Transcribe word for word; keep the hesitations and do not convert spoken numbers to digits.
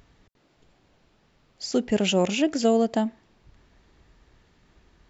супер жоржик золото